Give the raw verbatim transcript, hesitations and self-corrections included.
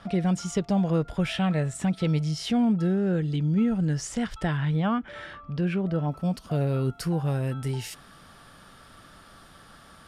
Ok, vingt-six septembre prochain, la cinquième édition de Les murs ne servent à rien. Deux jours de rencontres autour des